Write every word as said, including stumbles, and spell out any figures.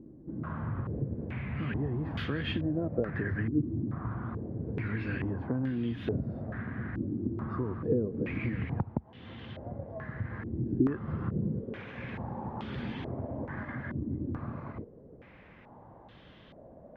Oh yeah, he's freshening it up out there, baby. Where's that? He is right underneath this, this little tail thing here. See it?